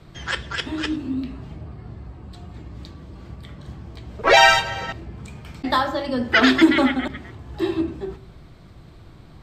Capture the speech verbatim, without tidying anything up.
Tao sa likod ko.